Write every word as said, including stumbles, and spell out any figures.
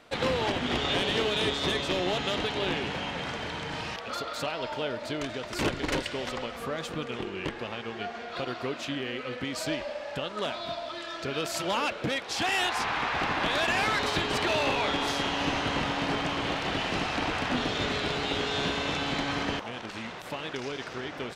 And U N H takes a one nothing lead. Cy Leclerc, too, he's got the second most goals among freshmen in the league, behind only Cutter Gauthier of B C. Dunlap to the slot, big chance, and Erickson scores! Man, does he find a way to create those